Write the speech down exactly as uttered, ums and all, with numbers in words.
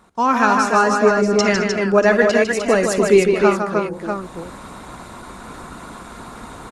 Our house lies beyond the town, and whatever takes place will be in Concord.